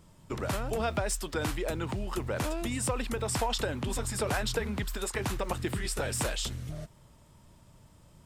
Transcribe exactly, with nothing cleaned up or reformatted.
Rap. Woher weißt du denn, wie eine Hure rappt? Wie soll ich mir das vorstellen? Du sagst, sie soll einsteigen, gibst dir das Geld und dann macht ihr Freestyle-Session.